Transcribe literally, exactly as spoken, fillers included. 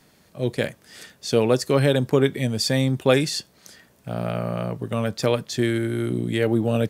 Okay, so let's go ahead and put it in the same place. Uh, we're going to tell it to, yeah, we want to